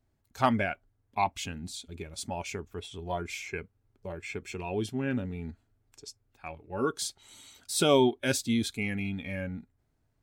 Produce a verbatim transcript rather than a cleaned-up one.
combat options. Again, a small ship versus a large ship. Large ship should always win. I mean, just how it works. So S D U scanning and